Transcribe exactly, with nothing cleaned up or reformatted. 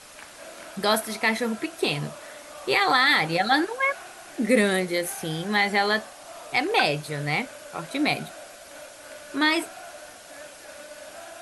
Gosto de cachorro pequeno. E a Lari, ela não é grande assim, mas ela é médio, né? Porte médio. Mas